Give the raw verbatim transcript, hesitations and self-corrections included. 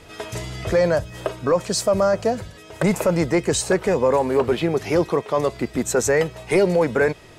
Kleine blokjes van maken. Niet van die dikke stukken. Waarom? Je aubergine moet heel krokant op die pizza zijn. Heel mooi bruin.